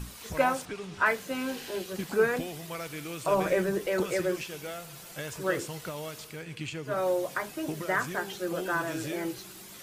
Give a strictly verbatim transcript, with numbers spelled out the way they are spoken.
Let's go. I sing. It was good. Oh, it was, it, it was great. So I think that's actually what got him in.